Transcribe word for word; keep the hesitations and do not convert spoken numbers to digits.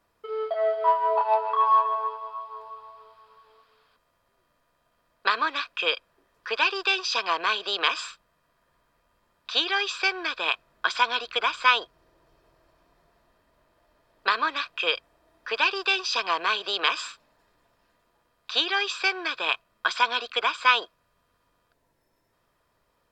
まもなく下り電車が参ります。黄色い線までお下がりください。まもなく下り電車が参ります。黄色い線までお下がりください。